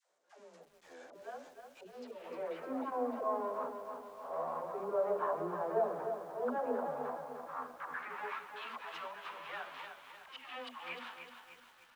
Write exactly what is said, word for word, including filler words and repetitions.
심상정 어, 의원의 반발은 공감이 갑니다. 그리고 이 과정 보면 실은